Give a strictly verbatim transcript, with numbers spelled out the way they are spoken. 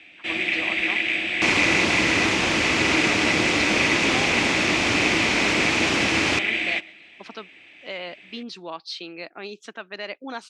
Buongiorno. Ho fatto, ehm, binge watching, ho iniziato a vedere una